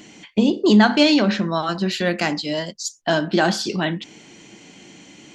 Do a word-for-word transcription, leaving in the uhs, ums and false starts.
诶，你那边有什么就是感觉呃比较喜欢